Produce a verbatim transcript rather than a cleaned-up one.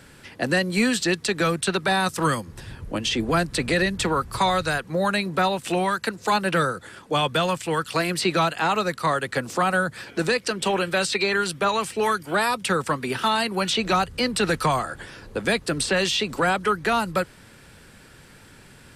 and then used it to go to the bathroom. When she went to get into her car that morning, Bellafleur confronted her. While Bellafleur claims he got out of the car to confront her, the victim told investigators Bellafleur grabbed her from behind when she got into the car. The victim says she grabbed her gun, but